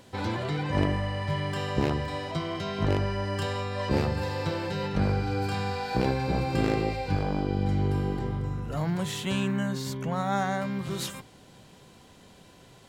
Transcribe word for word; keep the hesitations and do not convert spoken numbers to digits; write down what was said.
The machinist climbs as